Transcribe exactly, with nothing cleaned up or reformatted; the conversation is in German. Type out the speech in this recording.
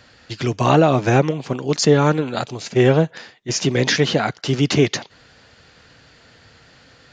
Die globale Erwärmung von Ozeanen und Atmosphäre ist die menschliche Aktivität.